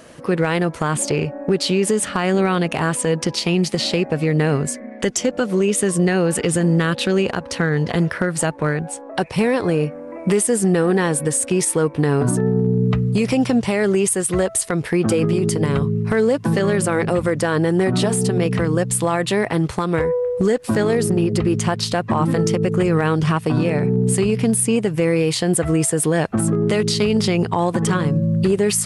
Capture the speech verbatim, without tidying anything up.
Quadrinoplasty, which uses hyaluronic acid to change the shape of your nose. The tip of Lisa's nose is unnaturally upturned and curves upwards. Apparently, this is known as the ski slope nose. You can compare Lisa's lips from pre-debut to now. Her lip fillers aren't overdone and they're just to make her lips larger and plumper. Lip fillers need to be touched up often, typically around half a year, so you can see the variations of Lisa's lips. They're changing all the time, either